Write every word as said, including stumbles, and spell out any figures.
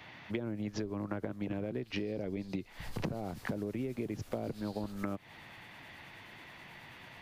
Il piano inizia con una camminata leggera, quindi tra calorie che risparmio con